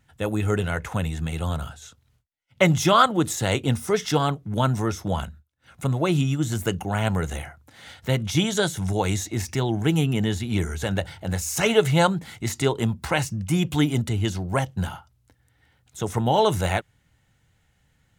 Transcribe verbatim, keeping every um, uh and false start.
that we heard in our twenties made on us. And John would say in First John one verse one, from the way he uses the grammar there, that Jesus' voice is still ringing in his ears, and the, and the sight of him is still impressed deeply into his retina. So from all of that,